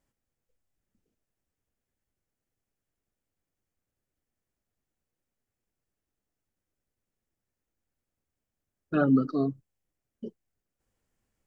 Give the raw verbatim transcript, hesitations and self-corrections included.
فاهمك اه.